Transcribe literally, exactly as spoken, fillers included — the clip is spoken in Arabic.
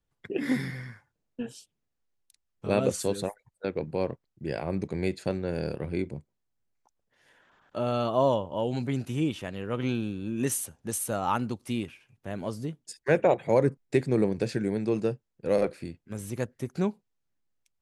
لا بس فبس هو يا بصراحة اسطى. شخصية جبارة، بي- عنده كمية فن رهيبة. اه اه آه، وما بينتهيش يعني الراجل، لسه لسه عنده كتير، فاهم قصدي؟ سمعت عن حوار التكنو اللي منتشر اليومين دول ده؟ ايه رأيك فيه؟ مزيكا التكنو.